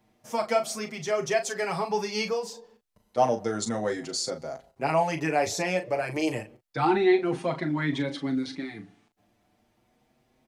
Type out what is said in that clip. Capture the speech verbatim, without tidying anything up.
Fuck up, Sleepy Joe. Jets are gonna humble the Eagles. Donald, there's no way you just said that. Not only did I say it, but I mean it. Donnie, ain't no fucking way Jets win this game.